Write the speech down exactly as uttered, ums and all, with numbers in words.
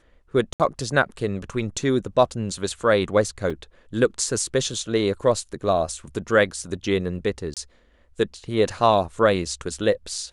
who had tucked his napkin between two of the buttons of his frayed waistcoat, looked suspiciously across the glass with the dregs of the gin and bitters that he had half raised to his lips.